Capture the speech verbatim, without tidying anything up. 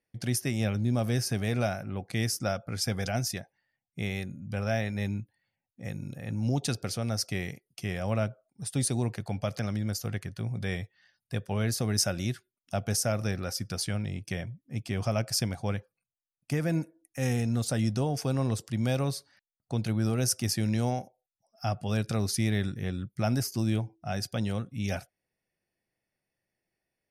triste y a la misma vez se ve la, lo que es la perseverancia, eh, ¿verdad? En, en, en, en muchas personas que, que ahora estoy seguro que comparten la misma historia que tú, de, de poder sobresalir a pesar de la situación y que, y que ojalá que se mejore. Kevin eh, nos ayudó, fueron los primeros contribuidores que se unió a poder traducir el, el plan de estudio a español y a